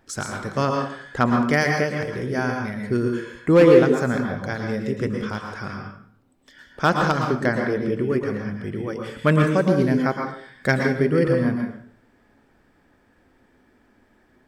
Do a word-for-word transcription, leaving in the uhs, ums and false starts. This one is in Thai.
ศึกษาแต่ก็ทำแก้แก้ไขได้ยากเนี่ยคือด้วยลักษณะของการเรียนที่เป็นพาร์ทไทม์พาร์ทไทม์คือการเรียนไปด้วยทำงานไปด้วยมันมีข้อดีนะครับการเรียนไปด้วยทำงาน